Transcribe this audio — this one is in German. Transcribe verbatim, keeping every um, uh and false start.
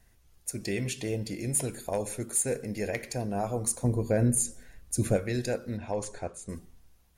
Zudem stehen die Insel-Graufüchse in direkter Nahrungskonkurrenz zu verwilderten Hauskatzen.